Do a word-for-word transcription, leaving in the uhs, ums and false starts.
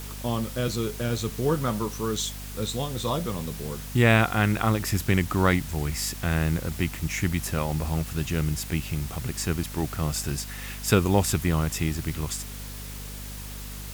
on as a as a board member for as as long as I've been on the board. Yeah, and Alex has been a great voice and a big contributor on behalf of the German-speaking public service broadcasters. So the loss of the I R T is a big loss